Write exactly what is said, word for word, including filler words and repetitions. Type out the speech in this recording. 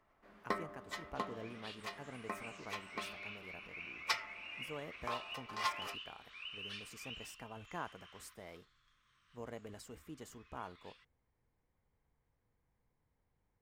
affiancato sul palco dall'immagine a grandezza naturale di questa cameriera perduta. Zoe però continua a scalpitare, vedendosi sempre scavalcata da costei. Vorrebbe la sua effigie sul palco,